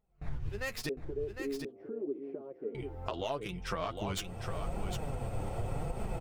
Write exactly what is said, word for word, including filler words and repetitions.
The next incident, the next is truly shocking. A logging truck was truck was